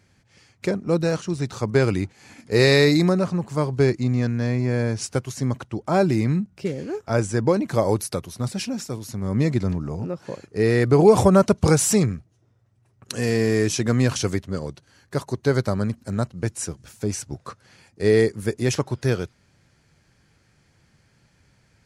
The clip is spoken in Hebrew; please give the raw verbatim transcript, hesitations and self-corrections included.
כן, לא יודע איכשהו זה התחבר לי. אם אנחנו כבר בענייני סטטוסים אקטואליים, כן. אז בואי נקרא עוד סטטוס. נעשה שני סטטוסים היום, מי יגיד לנו לא? נכון. ברוח עונת הפרסים, שגם היא עכשווית מאוד. כך כותבת האמנית ענת בצר בפייסבוק, ויש לה כותרת.